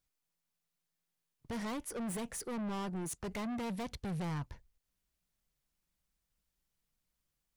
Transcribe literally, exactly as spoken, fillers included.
Bereits um sechs Uhr morgens begann der Wettbewerb.